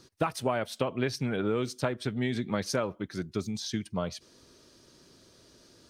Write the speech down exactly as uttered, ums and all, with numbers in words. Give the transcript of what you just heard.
that's why I've stopped listening to those types of music myself, because it doesn't suit my